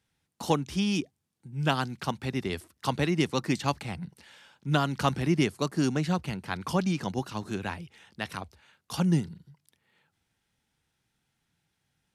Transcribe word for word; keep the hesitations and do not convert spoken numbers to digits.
คนที่ non competitive competitive ก็คือชอบแข่ง non competitive ก็คือไม่ชอบแข่งขันข้อดีของพวกเขาคืออะไรนะครับข้อหนึ่ง